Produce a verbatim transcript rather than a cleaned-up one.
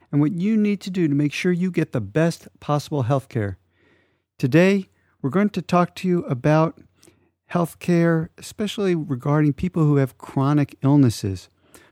and what you need to do to make sure you get the best possible health care. Today, we're going to talk to you about health care, especially regarding people who have chronic illnesses.